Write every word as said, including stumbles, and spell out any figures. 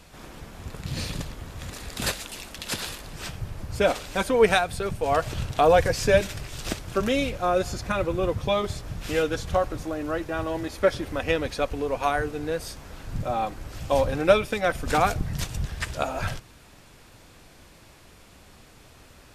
So that's what we have so far. Uh, like I said, for me, uh, this is kind of a little close. You know, this tarp is laying right down on me, especially if my hammock's up a little higher than this. Um, oh, and another thing I forgot. Uh,